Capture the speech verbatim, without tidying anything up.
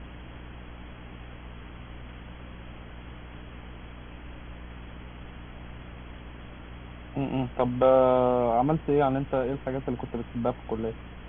م- م. طب آه، عملت ايه يعني؟ انت ايه الحاجات اللي كنت بتحبها في الكلية؟